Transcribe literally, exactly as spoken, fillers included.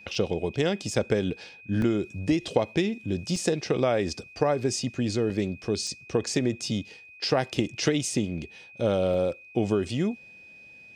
chercheurs européens qui s'appelle le D trois P, le Decentralized Privacy Preserving Pro- Proximity Track- Tracing euh, Overview.